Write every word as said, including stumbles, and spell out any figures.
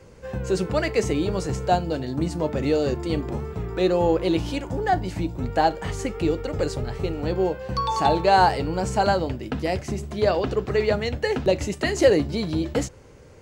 Se supone que seguimos estando en el mismo periodo de tiempo, pero elegir una dificultad hace que otro personaje nuevo salga en una sala donde ya existía otro previamente. La existencia de Gigi es